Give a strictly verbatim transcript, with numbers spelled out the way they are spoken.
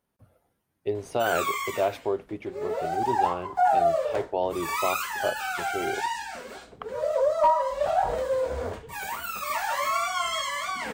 Inside, the dashboard featured both a new design and high-quality soft-touch materials.